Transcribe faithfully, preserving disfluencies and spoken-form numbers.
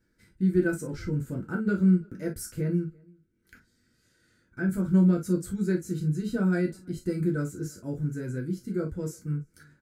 wie wir das auch schon von anderen Apps kennen. Einfach nochmal zur zusätzlichen Sicherheit. Ich denke, das ist auch ein sehr, sehr wichtiger Posten.